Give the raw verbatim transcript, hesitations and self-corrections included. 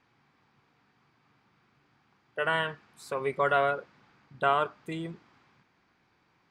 Ta-da! So we got our dark theme